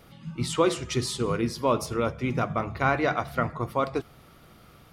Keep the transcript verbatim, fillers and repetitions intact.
I suoi successori svolsero l'attività bancaria a Francoforte.